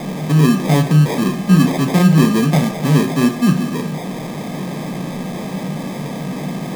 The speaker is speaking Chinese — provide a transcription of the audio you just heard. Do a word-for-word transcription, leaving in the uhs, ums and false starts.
因为开封市第十三届人大常委会副主任。